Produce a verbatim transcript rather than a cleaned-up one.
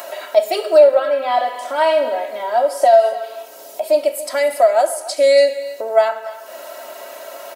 I think we're running out of time right now, so I think it's time for us to wrap